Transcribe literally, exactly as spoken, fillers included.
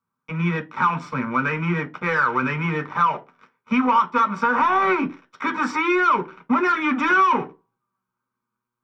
they needed counseling, when they needed care, when they needed help. He walked up and said, hey, it's good to see you. When are you due?